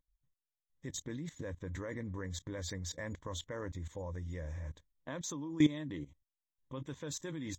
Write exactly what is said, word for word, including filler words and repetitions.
It's believed that the dragon brings blessings and prosperity for the year ahead. Absolutely, Andy. But the festivities